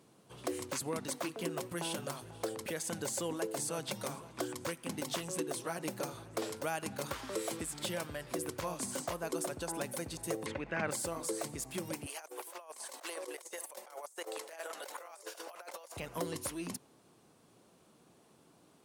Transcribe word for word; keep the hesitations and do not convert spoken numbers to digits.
This world is quick and operational, piercing the soul like it's surgical, breaking the chains that is radical, radical. He's the chairman, he's the boss. All that goes are just like vegetables without a sauce. His purity has no flaws. Blame death for our sake, he died on the cross. All that goes can only tweet.